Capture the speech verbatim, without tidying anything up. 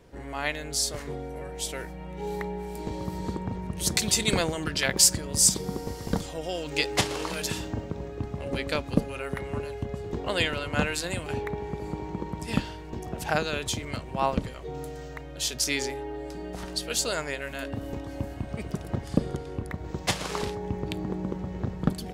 mining some, or start, just continue my lumberjack skills. Oh, getting wood. I'll wake up with wood every morning. I don't think it really matters anyway. Yeah, I've had that achievement a while ago. That shit's easy. Especially on the internet.